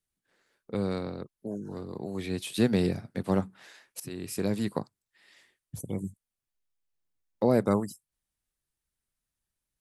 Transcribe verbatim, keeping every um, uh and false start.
euh, où, euh, où j'ai étudié, mais, euh, mais voilà, c'est, c'est la vie, quoi. C'est la vie. Ouais, bah oui.